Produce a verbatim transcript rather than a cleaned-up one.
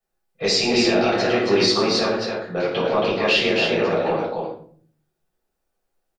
Ezin dira aterako hizkuntzak bertokoak ikasi eta gerorako.